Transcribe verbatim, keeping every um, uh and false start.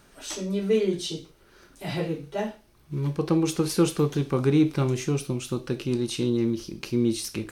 что не вылечить грипп, да? Ну, потому что все, что типа грипп, там еще что-то, такие лечения химические,